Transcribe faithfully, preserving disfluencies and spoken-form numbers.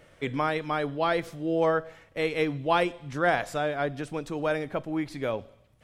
My my wife wore a, a white dress. I, I just went to a wedding a couple weeks ago.